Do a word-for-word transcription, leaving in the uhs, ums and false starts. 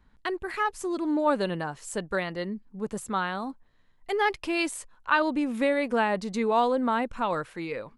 "And perhaps a little more than enough," said Brandon, with a smile. "In that case, I will be very glad to do all in my power for you."